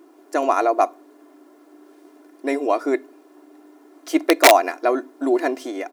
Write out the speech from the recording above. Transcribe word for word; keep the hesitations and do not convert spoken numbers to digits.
จังหวะเราแบบในหัวคือคิดไปก่อนอะเรารู้ทันทีอะ